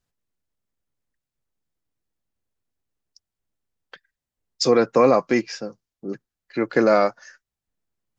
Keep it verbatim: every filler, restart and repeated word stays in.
Sobre todo la pizza. Creo que la,